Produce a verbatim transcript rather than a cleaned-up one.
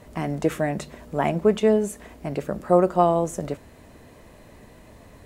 and different languages and different protocols and different